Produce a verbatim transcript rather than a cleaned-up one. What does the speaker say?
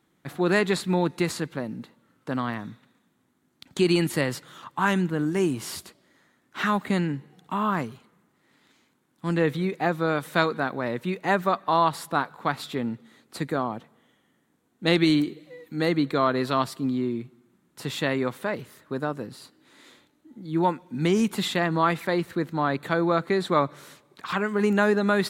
Well, they're just more disciplined than I am. Gideon says, I'm the least. How can I? I wonder if you ever felt that way. Have you ever asked that question to God? Maybe, maybe God is asking you to share your faith with others. You want me to share my faith with my co-workers? Well, I don't really know the most